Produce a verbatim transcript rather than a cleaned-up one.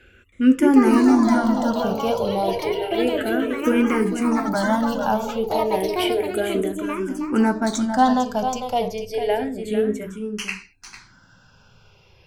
Mto Nile ndio mto pekee unaotiririka kwenda juu barani Afrika na nchi Uganda. Unapatikana katika jiji la Jinja.